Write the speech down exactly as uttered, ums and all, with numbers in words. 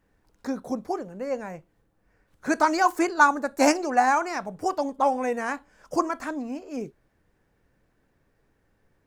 คือคุณพูดอย่างนั้นได้ยังไงคือตอนนี้ออฟฟิศเรามันจะเจ๊งอยู่แล้วเนี่ยผมพูดตรงๆเลยนะคุณมาทำอย่างนี้อีก